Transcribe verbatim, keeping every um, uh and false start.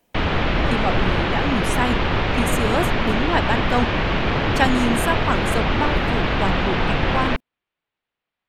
Khi mọi người đã ngủ say, thì Sirius đứng ngoài ban công. Chàng nhìn ra khoảng rộng bao phủ toàn bộ cảnh quan.